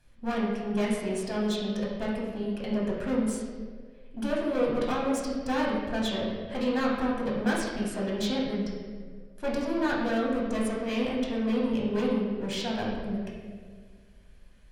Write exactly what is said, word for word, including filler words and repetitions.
One can guess the astonishment of Bécafigue and of the prince. Dévoué would almost have died of pleasure had he not thought that it must be some enchantment. For did he not know that Désirée and her lady in waiting were shut up in the